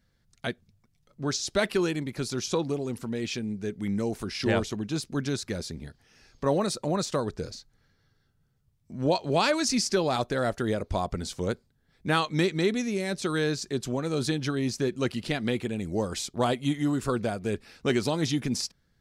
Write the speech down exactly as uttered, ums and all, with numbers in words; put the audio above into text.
I we're speculating because there's so little information that we know for sure. Yeah. So we're just we're just guessing here. But I want to I want to start with this. What, why was he still out there after he had a pop in his foot? Now, may, maybe the answer is it's one of those injuries that, look, you can't make it any worse, right? You, you we've heard that, that, look, as long as you can st-